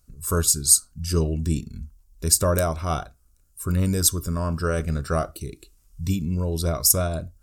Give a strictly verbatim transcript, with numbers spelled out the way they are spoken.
versus Joel Deaton. They start out hot. Fernandez with an arm drag and a drop kick. Deaton rolls outside.